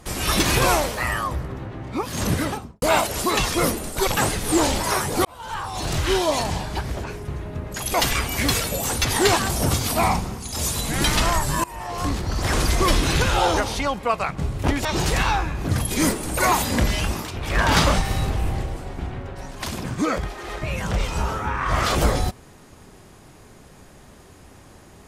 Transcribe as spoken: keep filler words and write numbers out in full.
Your shield, brother! Use it! Feel it!